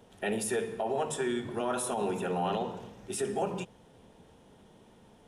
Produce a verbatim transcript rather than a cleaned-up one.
And he said, I want to write a song with you, Lionel. He said, what do you